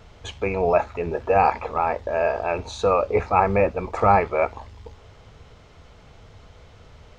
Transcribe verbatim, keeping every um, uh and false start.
just being left in the dark, right? Uh, and so if I make them private,